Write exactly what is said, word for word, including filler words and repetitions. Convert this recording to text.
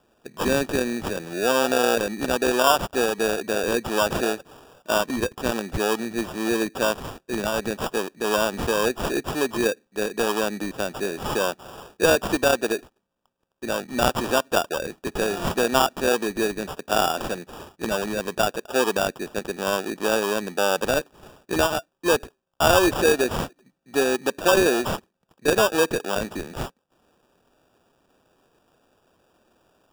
the Jenkins and Warner, and, you know, they lost the, the, the edge rusher. Uh, Cameron Jordan is really tough, you know, against the, the run, so it's, it's legit, the, their run defense is. So, yeah, it's too bad that it, you know, notches up that way, because they're not terribly good against the pass, and, you know, you have a backup quarterback, you're thinking, well, you'd rather run the ball, but I, you know, look, I always say this, the, the players, they don't look at rankings.